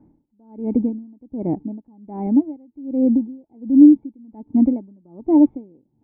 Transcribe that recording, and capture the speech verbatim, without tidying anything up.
බාරියට ගැනීමට පෙර මෙම කණ්ඩායම වෙරළ තීරයේ දිගේ ඇවිදිමින් සිටින දක්නට ලැබුණ බව පැවසේ.